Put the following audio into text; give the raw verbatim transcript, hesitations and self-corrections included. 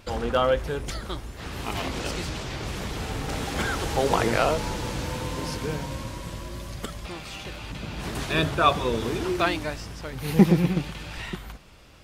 Only directed. Oh, excuse me. Oh my god. Oh shit. And double. I'm dying, guys. Sorry.